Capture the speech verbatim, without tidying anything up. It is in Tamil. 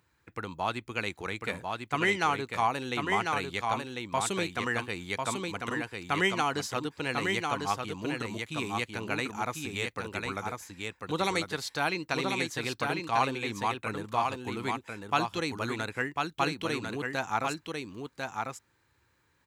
ஏற்படும் பாதிப்புகளை குறைக்க தமிழ்நாடு காலநிலை மாற்ற இயக்கம், பசுமை தமிழக இயக்கம் மற்றும் தமிழ்நாடு சதுப்பு நில இயக்கம் ஆகிய மூன்று முக்கிய இயக்கங்களை அரசு ஏற்படுத்தியுள்ளது. முதலமைச்சர் ஸ்டாலின் தலைமையில் செயல்படும் காலநிலை மாற்ற நிர்வாக குழுவில் பல்துறை வல்லுநர்கள், பல்துறை மூத்த அரசுத்துறை மூத்த அரசு